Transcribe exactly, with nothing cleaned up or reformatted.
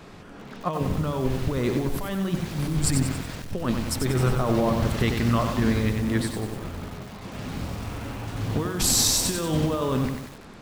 Oh no, wait, we're finally losing points because of how long I've taken not doing anything useful. We're still well and